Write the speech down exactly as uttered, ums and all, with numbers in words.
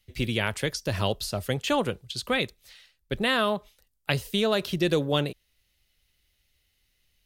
pediatrics to help suffering children, which is great. But now I feel like he did a one